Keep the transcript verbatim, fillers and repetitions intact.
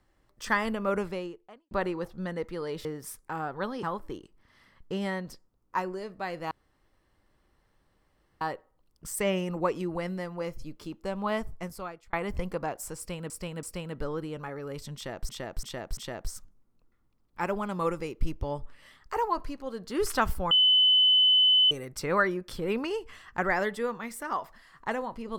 trying to motivate anybody with manipulation is uh, really healthy. And I live by that, that saying, what you win them with, you keep them with. And so I try to think about sustain, sustain, sustainability in my relationships, chips, chips, chips. I don't want to motivate people. I don't want people to do stuff for me. To. Are you kidding me? I'd rather do it myself. I don't want people